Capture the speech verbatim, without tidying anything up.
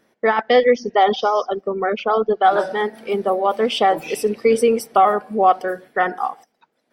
Rapid residential and commercial development in the watershed is increasing storm water runoff.